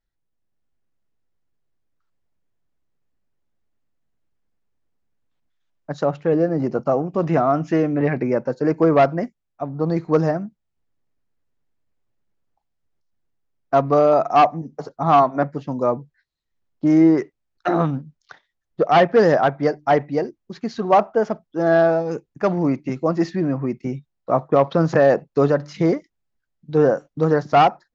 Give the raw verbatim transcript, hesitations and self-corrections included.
अच्छा, ऑस्ट्रेलिया ने जीता था, वो तो ध्यान से मेरे हट गया था। चलिए कोई बात नहीं, अब दोनों इक्वल है। अब आप, हाँ मैं पूछूंगा अब कि जो आईपीएल है, आईपीएल आईपीएल उसकी शुरुआत सब अ, कब हुई थी, कौन सी ईस्वी में हुई थी? तो आपके ऑप्शंस है दो हज़ार छह, दो हज़ार सात,